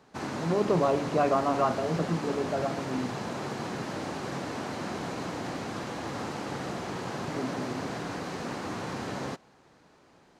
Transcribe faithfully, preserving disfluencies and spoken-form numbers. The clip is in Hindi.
वो तो भाई क्या गाना गाता है, सब कुछ बोल देता गाने में।